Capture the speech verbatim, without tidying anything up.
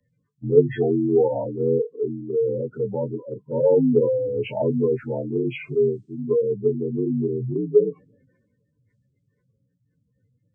نرجعوا على بعض الأرقام شعبنا معلش في البرنامج هذا